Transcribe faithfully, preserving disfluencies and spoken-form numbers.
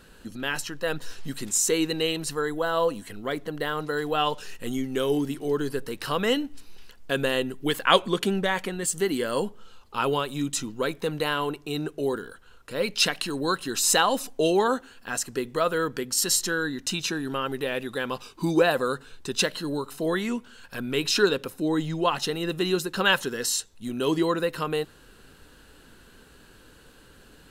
You've mastered them. You can say the names very well. You can write them down very well, and you know the order that they come in. And then without looking back in this video, I want you to write them down in order. Okay, check your work yourself or ask a big brother, big sister, your teacher, your mom, your dad, your grandma, whoever to check your work for you, and make sure that before you watch any of the videos that come after this, you know the order they come in.